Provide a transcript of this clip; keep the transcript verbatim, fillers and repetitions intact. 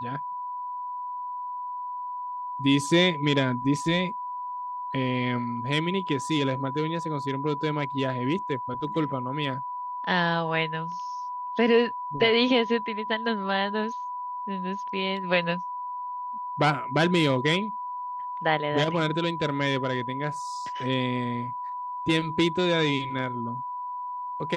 ¿ya? Dice, mira, dice em, Gemini que sí, el esmalte de uñas se considera un producto de maquillaje, ¿viste? Fue tu culpa, no mía. Ah, bueno. Pero te Bueno, dije, se utilizan las manos, en los pies. Bueno, va, va el mío, ¿ok? dale, Voy a dale. ponértelo intermedio para que tengas eh, tiempito de adivinarlo. Ok,